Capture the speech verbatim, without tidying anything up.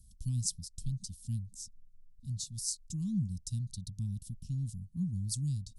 The price was twenty francs, and she was strongly tempted to buy it for Clover or Rose Red.